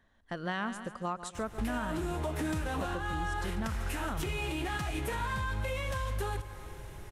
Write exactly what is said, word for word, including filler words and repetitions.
At last the clock struck nine, but the beast did not come.